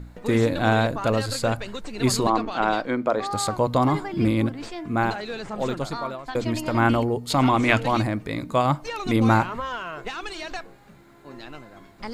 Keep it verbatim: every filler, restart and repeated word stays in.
tällaisessa islam-ympäristössä kotona, niin mä oli tosi paljon asioita, mistä mä en ollut samaa mieltä vanhempien kanssa, niin mä